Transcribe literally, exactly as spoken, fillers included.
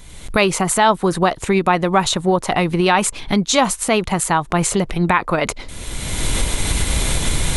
Grace herself was wet through by the rush of water over the ice and just saved herself by slipping backward.